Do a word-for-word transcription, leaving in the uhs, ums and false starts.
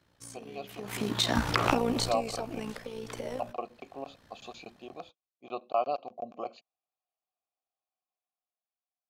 see for the future. I want to do something creative. Amb partícules associatives i dotada d'un complex